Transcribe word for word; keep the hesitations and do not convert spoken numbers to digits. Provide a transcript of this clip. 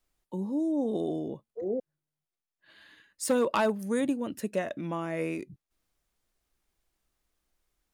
Ooh. Ooh. So I really want to get my